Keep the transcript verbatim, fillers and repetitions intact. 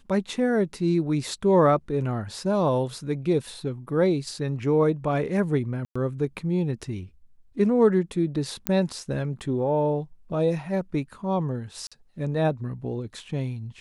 By charity we store up in ourselves the gifts of grace enjoyed by every member of the community, in order to dispense them to all by a happy commerce and admirable exchange.